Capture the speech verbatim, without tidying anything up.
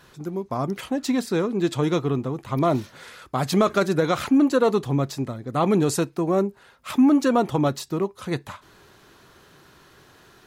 근데 뭐 마음이 편해지겠어요. 이제 저희가 그런다고. 다만 마지막까지 내가 한 문제라도 더 맞힌다. 그러니까 남은 엿새 동안 한 문제만 더 맞히도록 하겠다.